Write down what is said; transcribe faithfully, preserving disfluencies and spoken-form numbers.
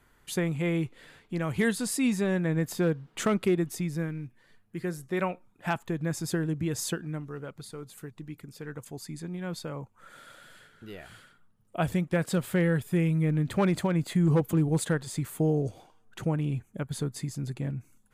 saying, hey, you know, here's the season and it's a truncated season, because they don't have to necessarily be a certain number of episodes for it to be considered a full season, you know? So yeah, I think that's a fair thing. And in twenty twenty-two, hopefully we'll start to see full twenty episode seasons again.